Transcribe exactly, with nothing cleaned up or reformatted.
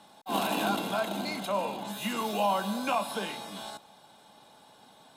I am Magneto. You are nothing.